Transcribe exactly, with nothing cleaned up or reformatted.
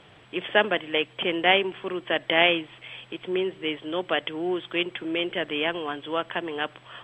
If somebody like Tendai Mfurutsa dies, it means there's nobody who is going to mentor the young ones who are coming up